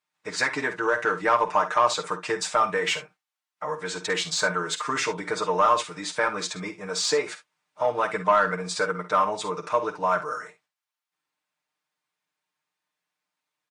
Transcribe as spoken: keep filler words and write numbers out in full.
Executive Director of Yavapai Casa for Kids Foundation. Our visitation center is crucial because it allows for these families to meet in a safe, home-like environment instead of McDonald's or the public library.